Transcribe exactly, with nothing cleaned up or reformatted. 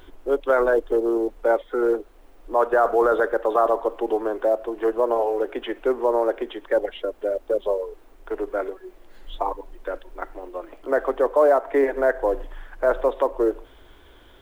ötven lej körül, persze nagyjából ezeket az árakat tudom én, tehát úgyhogy van, ahol egy kicsit több, van, ahol egy kicsit kevesebb, de ez a körülbelül szám, amit el tudnak mondani. Meg hogyha kaját kérnek, vagy ezt-azt, akkor